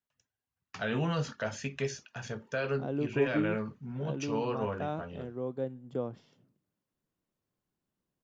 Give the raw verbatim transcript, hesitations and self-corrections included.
Algunos caciques aceptaron Aloo y regalaron gobi, mucho oro al español. And Rogan Josh.